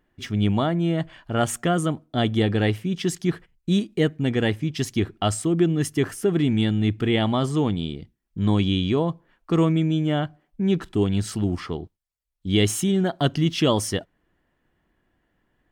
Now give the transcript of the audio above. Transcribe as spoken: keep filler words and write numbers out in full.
внимание рассказам о географических и этнографических особенностях современной Преамазонии, но ее, кроме меня, никто не слушал. Я сильно отличался